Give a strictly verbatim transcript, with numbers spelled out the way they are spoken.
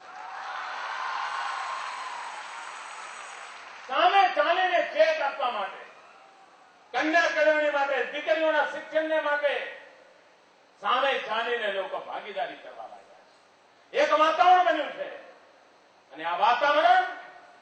સામે ચાલીને ચેક આપવા માટે, કન્યા કેળવણી માટે, દીકરીઓના શિક્ષણને માટે સામે ચાલીને લોકો ભાગીદારી કરવા લાગ્યા છે. એક વાતાવરણ બન્યું છે અને આ વાતાવરણ